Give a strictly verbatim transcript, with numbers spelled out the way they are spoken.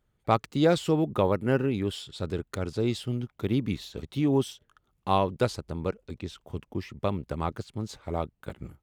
Paktia صوبُک governor, یُس صدر کرزئی سُنٛد قریبی سٲتھی اوس، آو دہَ ستمبر أکِس خۄدکُش بم دھماکس منٛز ہلاک کرنہٕ۔